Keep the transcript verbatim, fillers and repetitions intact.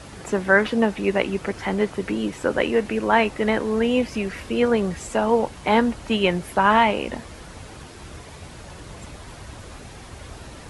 It's a version of you that you pretended to be so that you would be liked, and it leaves you feeling so empty inside.